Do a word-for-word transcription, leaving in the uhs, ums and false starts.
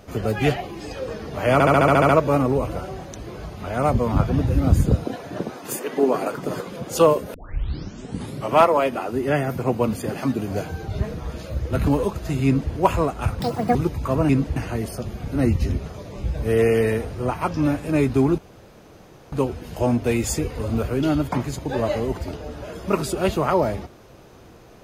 baadiya waxyaalo badan lagu arkaa waxyaalaha badan waxaa kamid ah inaas iscibuba aragta so abaar way dhacday ilaahay hadda roobana si alxamdulillah laakiin waa ogtihiin wax la arkay dawlad qabanayeen haysan inay jirto ee lacagna inay dawladdu qoondaysay oo madaxweynaha naftiisa ku dhawaaqay ogtihiin marka su'aasha waxa waaye